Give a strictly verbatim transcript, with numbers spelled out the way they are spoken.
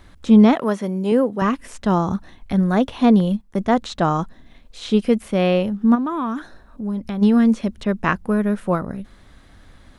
Jeanette was a new wax doll, and like Henny, the Dutch doll, she could say "Mama" when anyone tipped her backward or forward.